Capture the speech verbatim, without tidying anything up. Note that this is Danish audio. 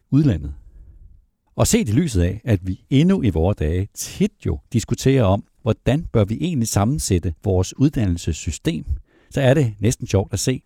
udlandet. Og set i lyset af, at vi endnu i vore dage tit jo diskuterer om, hvordan bør vi egentlig sammensætte vores uddannelsessystem, så er det næsten sjovt at se,